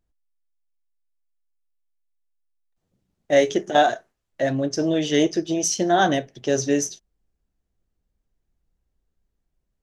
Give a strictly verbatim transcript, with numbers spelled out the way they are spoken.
É aí que tá, é muito no jeito de ensinar, né? Porque às vezes